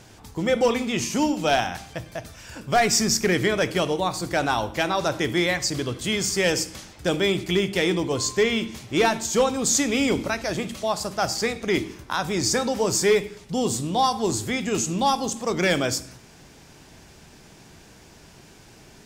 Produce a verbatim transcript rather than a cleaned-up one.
Comer bolinho de chuva. Vai se inscrevendo aqui ó, no nosso canal, canal da T V S B Notícias. Também clique aí no gostei e adicione o sininho para que a gente possa estar sempre avisando você dos novos vídeos, novos programas.